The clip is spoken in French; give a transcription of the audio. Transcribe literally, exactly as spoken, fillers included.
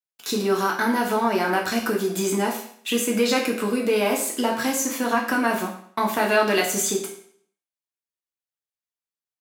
Qu'il y aura un avant et un après covid dix-neuf, je sais déjà que pour U B S, l'après se fera comme avant, en faveur de la société.